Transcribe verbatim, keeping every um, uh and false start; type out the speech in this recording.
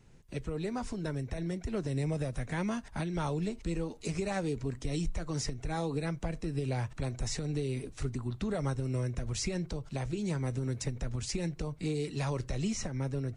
El problema fundamentalmente lo tenemos de Atacama al Maule, pero es grave porque ahí está concentrado gran parte de la plantación de fruticultura, más de un noventa por ciento, las viñas más de un ochenta por ciento, eh, las hortalizas más de un ochenta por ciento.